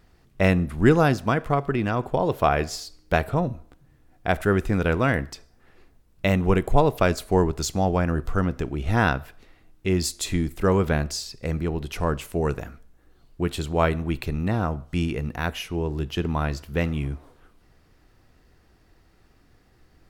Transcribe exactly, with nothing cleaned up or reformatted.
and realized my property now qualifies back home after everything that I learned. And what it qualifies for with the small winery permit that we have is to throw events and be able to charge for them, which is why we can now be an actual legitimized venue